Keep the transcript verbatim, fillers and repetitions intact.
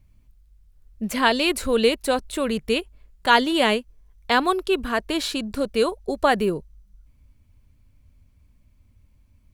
ঝালে ঝোলে চচ্চড়িতে, কালিয়ায়, এমনকী ভাতে সিদ্ধতেও উপাদেয়